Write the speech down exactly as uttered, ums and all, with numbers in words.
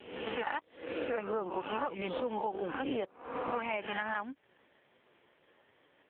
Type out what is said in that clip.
Chịu ảnh hưởng của khí hậu miền Trung vô cùng khắc nghiệt, mùa hè thì nắng nóng.